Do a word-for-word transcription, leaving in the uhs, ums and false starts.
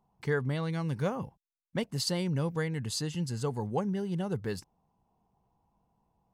care of mailing on the go. Make the same no-brainer decisions as over one million other businesses.